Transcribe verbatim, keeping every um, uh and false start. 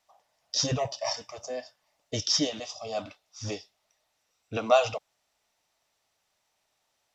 Qui est donc Harry Potter et qui est l'effroyable V, le mage dont